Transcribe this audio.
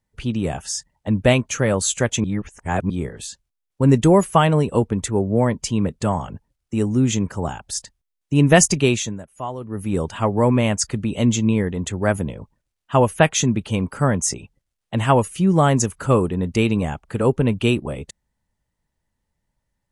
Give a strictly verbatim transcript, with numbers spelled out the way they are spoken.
P D Fs, and bank trails stretching years. When the door finally opened to a warrant team at dawn, the illusion collapsed. The investigation that followed revealed how romance could be engineered into revenue, how affection became currency, and how a few lines of code in a dating app could open a gateway to